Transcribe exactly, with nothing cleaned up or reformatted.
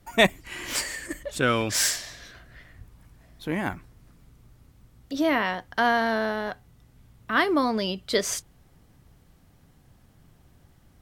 so, so yeah. Yeah, uh, I'm only just